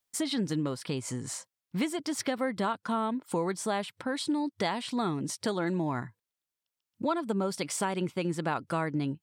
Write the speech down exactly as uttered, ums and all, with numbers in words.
decisions in most cases. Visit discover.com forward slash personal dash loans to learn more. One of the most exciting things about gardening